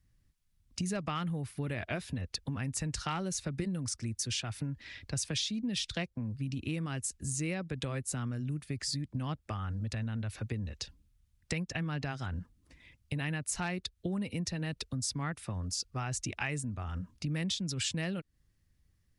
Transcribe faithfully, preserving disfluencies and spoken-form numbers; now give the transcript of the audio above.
Dieser Bahnhof wurde eröffnet, um ein zentrales Verbindungsglied zu schaffen, das verschiedene Strecken wie die ehemals sehr bedeutsame Ludwig-Süd-Nord-Bahn miteinander verbindet. Denkt einmal daran. In einer Zeit ohne Internet und Smartphones war es die Eisenbahn, die Menschen so schnell und